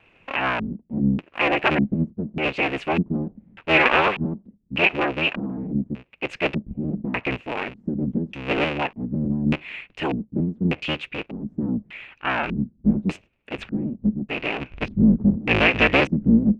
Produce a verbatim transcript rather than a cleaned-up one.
Um, I like on the say this one, where all get where we are. It's good to back and forth. It's really what to teach people. Um, it's great. They do. They like their business.